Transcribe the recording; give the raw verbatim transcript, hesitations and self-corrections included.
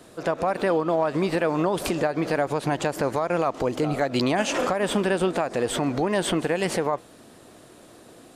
Pe altă parte, o nouă admitere, un nou stil de admitere a fost în această vară la Politehnica din Iași. Care sunt rezultatele? Sunt bune, sunt rele, se va